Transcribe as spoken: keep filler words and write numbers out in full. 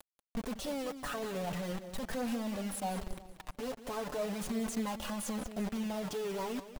But the king looked kindly at her, took her hand and said, "Wilt thou go with me to my castle and be my dear wife?"